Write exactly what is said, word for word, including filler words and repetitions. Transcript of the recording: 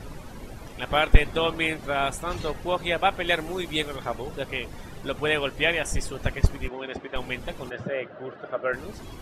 La parte dos, mientras tanto, Quogia va a pelear muy bien con el Habu, ya que lo puede golpear y así su ataque Speed y Movement Speed aumenta con este Curse of Avernus.